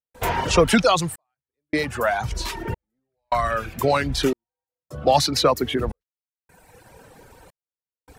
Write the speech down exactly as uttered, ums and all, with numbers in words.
So two thousand five N B A draft, you are going to Boston Celtics University.